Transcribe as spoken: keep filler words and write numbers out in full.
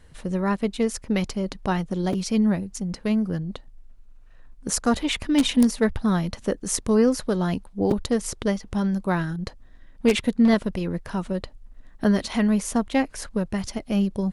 for the ravages committed by the late inroads into England. The Scottish commissioners replied that the spoils were like water split upon the ground, which could never be recovered, and that Henry's subjects were better able